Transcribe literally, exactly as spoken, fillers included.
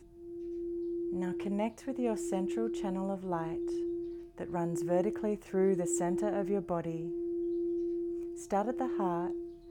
Now connect with your central channel of light that runs vertically through the center of your body. Start at the heart